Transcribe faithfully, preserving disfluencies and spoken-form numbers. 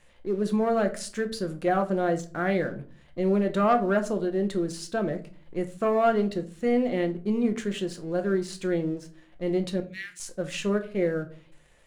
It was more like strips of galvanized iron, and when a dog wrestled it into his stomach, it thawed into thin and innutritious leathery strings and into mats of short hair